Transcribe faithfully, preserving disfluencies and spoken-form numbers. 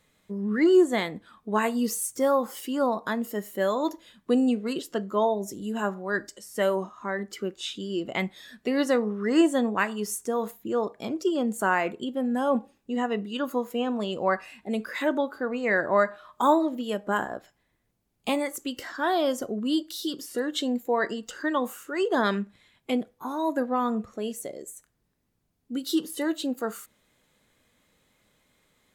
reason why you still feel unfulfilled when you reach the goals you have worked so hard to achieve. And there's a reason why you still feel empty inside, even though you have a beautiful family or an incredible career or all of the above. And it's because we keep searching for eternal freedom in all the wrong places. We keep searching for